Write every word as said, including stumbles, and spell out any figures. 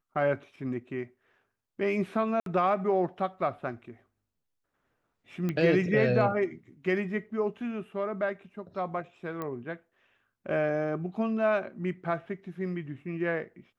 hayat içindeki ve insanlar daha bir ortaklar sanki. Şimdi Evet, geleceğe e, dahi gelecek bir otuz yıl sonra belki çok daha başka şeyler olacak. Ee, bu konuda bir perspektifin, bir düşünce